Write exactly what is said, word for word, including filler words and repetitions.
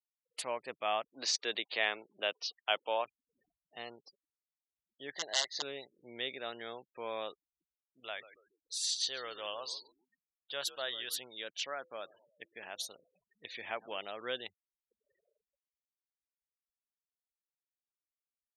talked about the Steadicam that I bought, and you can actually make it on your own for like zero dollars just by using your tripod if you have some, if you have one already.